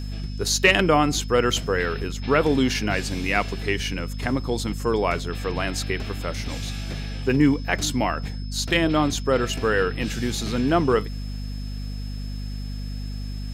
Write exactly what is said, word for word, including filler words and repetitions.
The Stand-On Spreader Sprayer is revolutionizing the application of chemicals and fertilizer for landscape professionals. The new Exmark Stand-On Spreader Sprayer introduces a number of